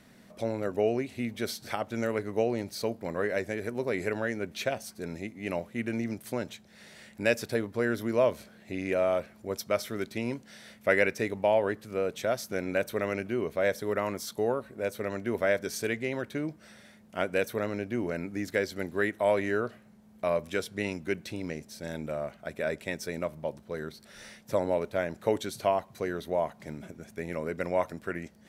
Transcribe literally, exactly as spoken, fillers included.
Pulling their goalie, he just hopped in there like a goalie and soaked one, right? I think it looked like he hit him right in the chest, and he, you know, he didn't even flinch. And that's the type of players we love. He, uh, what's best for the team. If I got to take a ball right to the chest, then that's what I'm going to do. If I have to go down and score, that's what I'm going to do. If I have to sit a game or two, uh, that's what I'm going to do. And these guys have been great all year of just being good teammates. And uh, I, I can't say enough about the players. I tell them all the time, coaches talk, players walk. And they, you know, they've been walking pretty